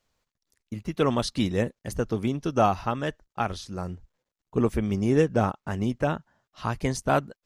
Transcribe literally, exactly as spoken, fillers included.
Il titolo maschile è stato vinto da Ahmet Arslan, quello femminile da Anita Haakenstad